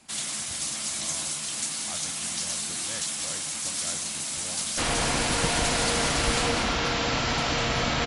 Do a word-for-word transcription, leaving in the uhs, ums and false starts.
I think you need to have a good mix, right? Some guys are just born.